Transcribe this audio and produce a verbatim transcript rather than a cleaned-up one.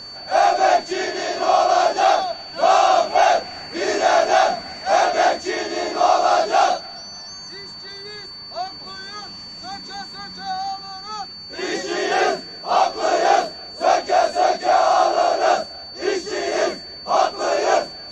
Emekçinin olacak, zafer bireden emekçinin olacak. İşçiyiz, haklıyız, söke söke alırız. İşçiyiz, haklıyız, söke söke alırız. İşçiyiz, haklıyız.